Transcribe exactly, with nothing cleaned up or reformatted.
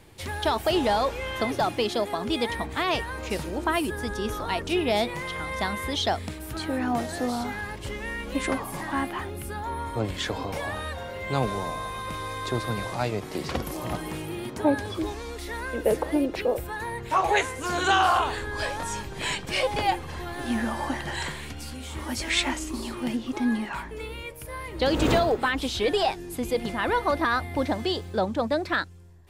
赵飞柔从小备受皇帝的宠爱，却无法与自己所爱之人长相厮守。就让我做一束荷花吧。若你是荷花，那我就做你花园底下的花。怀瑾，你被困住了。他会死的。怀瑾，爹爹，你若毁了他，我就杀死你唯一的女儿。周一至周五八至十点，丝丝枇杷润喉糖不成壁隆重登场。